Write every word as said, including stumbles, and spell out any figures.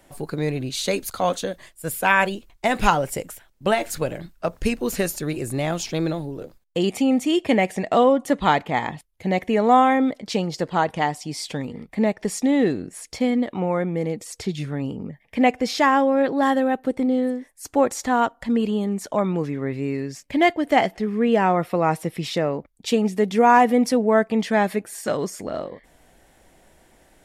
Community shapes culture, society, and politics. Black Twitter, A People's History, is now streaming on Hulu. A T and T connects an ode to podcasts. Connect the alarm, change the podcast you stream. Connect the snooze, ten more minutes to dream. Connect the shower, lather up with the news, sports talk, comedians, or movie reviews. Connect with that three-hour philosophy show. Change the drive into work and traffic so slow.